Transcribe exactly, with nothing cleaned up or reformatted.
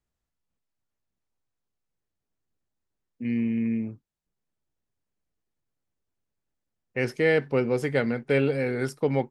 Mm, es que, pues básicamente él, eh, es como